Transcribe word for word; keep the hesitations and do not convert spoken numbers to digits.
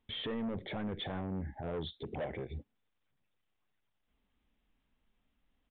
The shame of Chinatown has departed.